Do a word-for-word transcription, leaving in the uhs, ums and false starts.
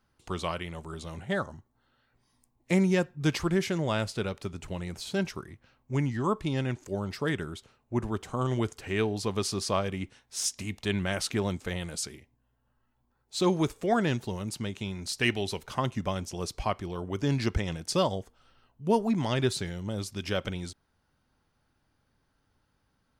presiding over his own harem. And yet the tradition lasted up to the twentieth century, when European and foreign traders would return with tales of a society steeped in masculine fantasy. So with foreign influence making stables of concubines less popular within Japan itself, what we might assume as the Japanese